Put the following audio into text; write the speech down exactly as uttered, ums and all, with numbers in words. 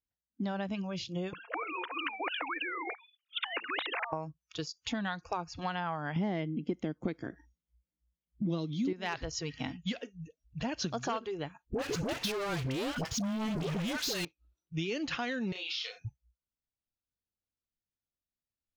You know what I think we should do? I'll just turn our clocks one hour ahead to get there quicker. Well, you do that this weekend. Yeah, that's a Let's good, all do that. That's, that's your idea. That's my idea. You're saying the entire nation